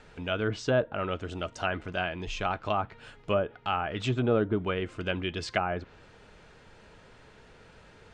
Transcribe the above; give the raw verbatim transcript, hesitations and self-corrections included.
another set. I don't know if there's enough time for that in the shot clock, but uh, it's just another good way for them to disguise